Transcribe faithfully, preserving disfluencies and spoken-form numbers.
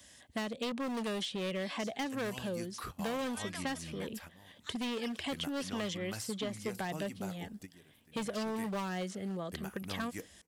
that able negotiator had ever opposed, though unsuccessfully, to the impetuous measures suggested by Buckingham, his own wise and well-tempered counsel.